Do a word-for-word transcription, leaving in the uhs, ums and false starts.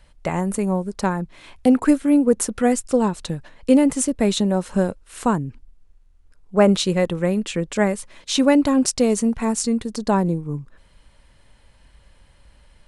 dancing all the time and quivering with suppressed laughter in anticipation of her fun. When she had arranged her dress, she went downstairs and passed into the dining room.